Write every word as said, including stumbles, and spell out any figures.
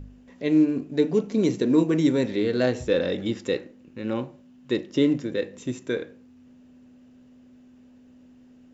and the good thing is that nobody even realised that I give that you know that chain to that sister